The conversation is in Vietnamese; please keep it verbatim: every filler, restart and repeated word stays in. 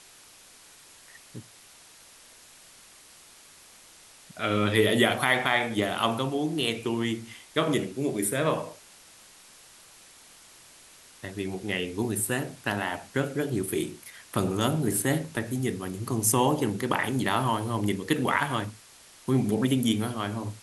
Ờ, thì giờ khoan khoan, giờ ông có muốn nghe tôi góc nhìn của một người sếp không? Tại vì một ngày của người sếp ta làm rất rất nhiều việc. Phần lớn người sếp ta chỉ nhìn vào những con số trên một cái bảng gì đó thôi, đúng không? Nhìn vào kết quả thôi, của một cái nhân viên đó thôi, đúng không?